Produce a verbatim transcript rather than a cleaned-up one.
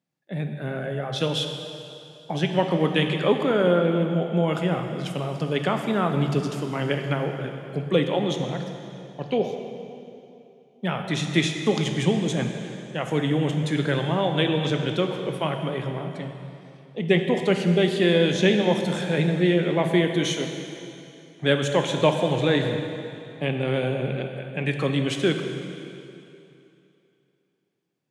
En, eh, ja, zelfs als ik wakker word, denk ik ook, eh, mo morgen, ja, het is vanavond een W K-finale. Niet dat het voor mijn werk nou, eh, compleet anders maakt, maar toch. Ja, het is het is toch iets bijzonders en ja, voor de jongens natuurlijk helemaal. Nederlanders hebben het ook v vaak meegemaakt, ja. Ik denk toch dat je een beetje zenuwachtig heen en weer laveert tussen, we hebben straks de dag van ons leven en, eh, en dit kan niet meer stuk.